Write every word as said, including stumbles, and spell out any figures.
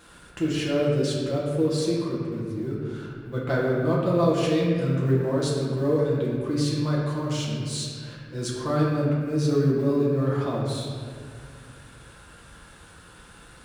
to share this dreadful secret with you, but I will not allow shame and remorse to grow and increase in my conscience, as crime and misery will in your house.